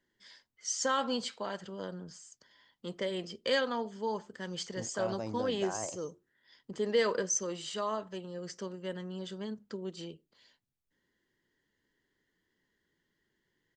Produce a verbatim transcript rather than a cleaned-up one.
Só vinte e quatro anos, entende? Eu não vou ficar me No caso, estressando vai com endoidar, é. isso, entendeu? Eu sou jovem, eu estou vivendo a minha juventude.